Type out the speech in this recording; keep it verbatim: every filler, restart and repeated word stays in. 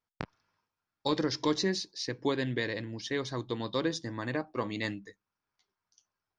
Otros coches se pueden ver en museos automotores de manera prominente.